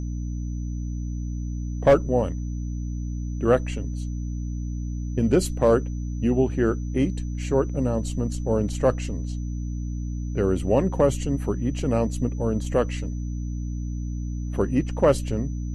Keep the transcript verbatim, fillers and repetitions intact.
Part one. Directions. In this part, you will hear eight short announcements or instructions. There is one question for each announcement or instruction. For each question,